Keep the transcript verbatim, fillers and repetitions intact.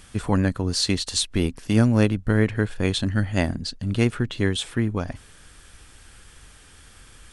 Before Nicholas ceased to speak, the young lady buried her face in her hands and gave her tears free way.